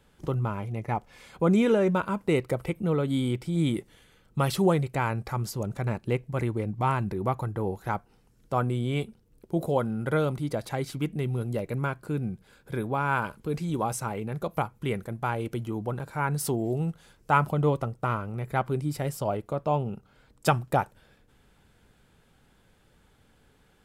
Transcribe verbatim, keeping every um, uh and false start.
ต้นไม้นะครับวันนี้เลยมาอัปเดตกับเทคโนโลยีที่มาช่วยในการทำสวนขนาดเล็กบริเวณบ้านหรือว่าคอนโดครับตอนนี้ผู้คนเริ่มที่จะใช้ชีวิตในเมืองใหญ่กันมากขึ้นหรือว่าพื้นที่อยู่อาศัยนั้นก็ปรับเปลี่ยนกันไปไปอยู่บนอาคารสูงตามคอนโดต่างๆนะครับพื้นที่ใช้สอยก็ต้องจำกัด